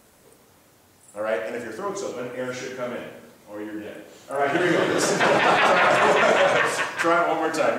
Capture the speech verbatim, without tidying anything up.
All right, and if your throat's open, air should come in, or you're dead. All right, here we go. Try it one more time.